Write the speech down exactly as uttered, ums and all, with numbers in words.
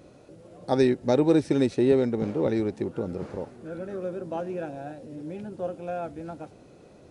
அதை மறுபரிசீலனை செய்ய வேண்டும் என்று வலியுறுத்தி விட்டு வந்திருக்கிறோம்.